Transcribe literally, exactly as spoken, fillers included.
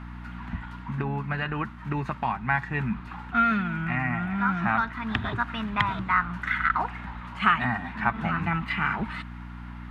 ดูมันจะดูดูสปอร์ตมากขึ้นอืมอ่าแล้วรถคันนี้ก็จะเป็นแดงดำขาวใช่ครับแดงดำขาว